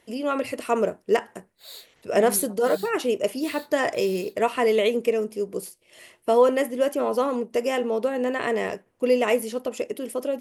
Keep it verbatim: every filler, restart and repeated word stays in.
ليه واعمل حيطه حمراء؟ لا، تبقى نفس ايوه الدرجه فاهم. عشان يبقى فيه حتى إيه، راحه للعين كده وانتي بتبصي. فهو الناس دلوقتي معظمها متجهه للموضوع ان انا انا كل اللي عايز يشطب شقته الفتره